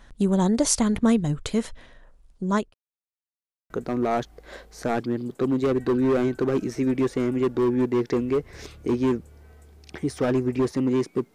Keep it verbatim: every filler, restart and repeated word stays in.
You will understand my motive, like करता हूँ last साठ मिनट में। तो मुझे अभी दो व्यू आए हैं, तो भाई इसी वीडियो से मुझे दो व्यू देखते होंगे। एक ये इस वाली वीडियो से मुझे इस पर